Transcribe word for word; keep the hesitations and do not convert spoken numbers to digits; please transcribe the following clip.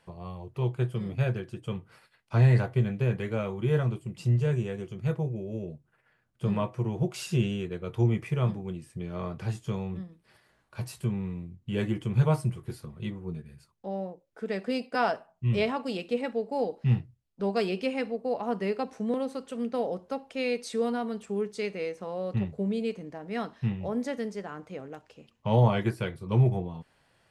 아, 어떻게 좀 음, 해야 될지 좀 방향이 잡히는데 내가 우리 애랑도 좀 진지하게 이야기를 좀 해보고 좀 음, 앞으로 혹시 내가 도움이 필요한 음, 부분이 있으면 다시 좀 음. 같이 좀 이야기를 좀 해봤으면 좋겠어. 이 부분에 대해서. 어, 그래. 그러니까 음, 애하고 얘기해보고 음, 너가 얘기해보고, 아, 내가 부모로서 좀 더 어떻게 지원하면 좋을지에 대해서 더 음, 고민이 된다면 음. 언제든지 나한테 연락해. 어, 알겠어, 알겠어. 너무 고마워.